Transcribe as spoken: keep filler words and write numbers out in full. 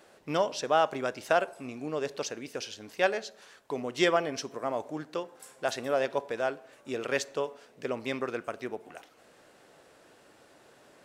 No se va a privatizar ninguno de estos servicios esenciales, como llevan en su programa oculto la señora de Cospedal y el resto de los miembros del Partido Popular.